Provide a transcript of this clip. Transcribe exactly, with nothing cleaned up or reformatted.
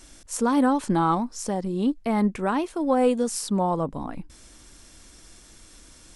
"Slide off now," said he, "and drive away the smaller boy."